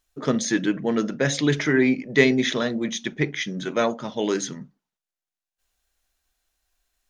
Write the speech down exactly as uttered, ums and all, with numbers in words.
considered one of the best literary Danish language depictions of alcoholism.